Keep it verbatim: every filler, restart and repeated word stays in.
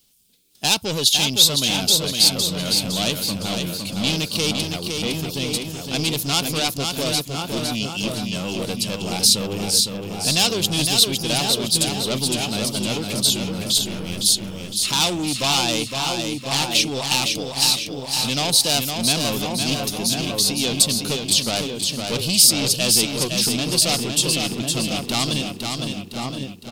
Apple has changed Apple so many aspects of American life, from how we communicate to how we pay for things. I mean, if not for Apple Plus, would we even know what a Ted Lasso is? And now there's news this week that Apple wants to revolutionize another consumer experience: how we buy actual apples. In an all-staff memo that leaked this week, C E O Tim Cook described what he sees as a, quote, tremendous opportunity to become the dominant, dominant, dominant,